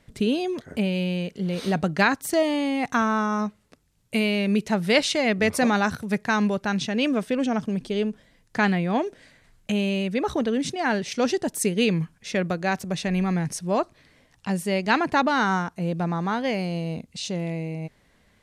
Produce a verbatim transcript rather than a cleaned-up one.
תיים, לבגץ המתהווה שבעצם הלך וקם באותן שנים, ואפילו שאנחנו מכירים כאן היום. ואם אנחנו מדברים שנייה על שלושת הצירים של בגץ בשנים המעצבות, אז גם אתה במאמר